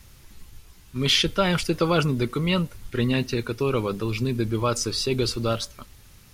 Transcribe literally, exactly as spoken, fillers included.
Мы считаем, что это важный документ, принятия которого должны добиваться все государства.